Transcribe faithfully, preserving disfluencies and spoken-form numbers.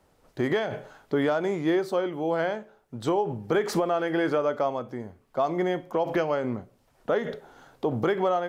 ठीक है, तो यानी ये सॉइल वो है जो ब्रिक्स बनाने के लिए ज्यादा काम आती है। काम की नहीं, क्रॉप क्या हुआ इनमें, राइट। तो ब्रिक बनाने